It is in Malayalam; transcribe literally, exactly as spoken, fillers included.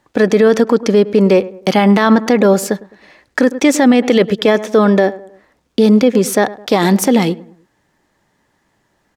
പ്രതിരോധ കുത്തിവയ്പ്പിൻ്റെ രണ്ടാമത്തെ ഡോസ് കൃത്യസമയത്ത് ലഭിക്കാത്തതുകൊണ്ട് എൻ്റെ വിസ ക്യാൻസലായി.